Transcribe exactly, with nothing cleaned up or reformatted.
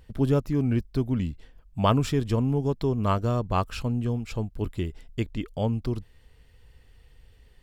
উপজাতীয় নৃত্যগুলি মানুষের জন্মগত নাগা বাকসংযম সম্পর্কে একটি অন্তর্